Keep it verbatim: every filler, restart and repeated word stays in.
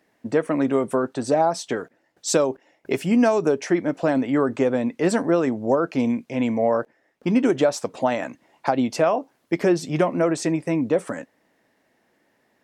differently to avert disaster. So if you know the treatment plan that you were given isn't really working anymore, you need to adjust the plan. How do you tell? Because you don't notice anything different.